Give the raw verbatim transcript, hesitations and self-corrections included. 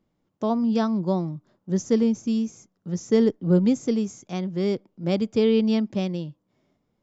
Tom Yam Goong Vermicelli and Mediterranean Penne